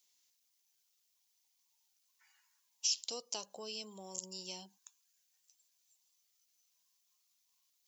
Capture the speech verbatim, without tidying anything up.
что такое молния